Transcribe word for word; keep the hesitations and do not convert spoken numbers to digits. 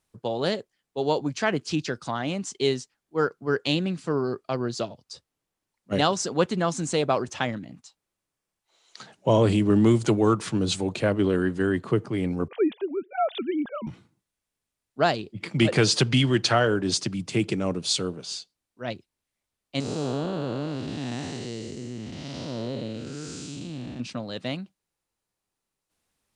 bullet, but what we try to teach our clients is we're, we're aiming for a result. Right. Nelson, what did Nelson say about retirement? Well, he removed the word from his vocabulary very quickly and replaced it with passive income. Right. Because but, to be retired is to be taken out of service. Right. And intentional living.